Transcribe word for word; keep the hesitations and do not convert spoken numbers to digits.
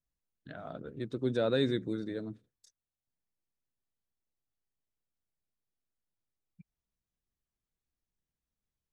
यार ये तो कुछ ज्यादा इजी पूछ दिया मैं।